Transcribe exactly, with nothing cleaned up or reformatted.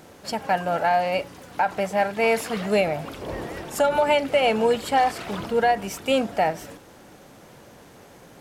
Mucha calor, a, a pesar de eso llueve. Somos gente de muchas culturas distintas.